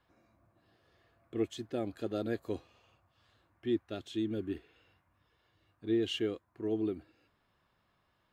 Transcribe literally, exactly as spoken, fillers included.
pročitam kada neko pita čime bi riješio problem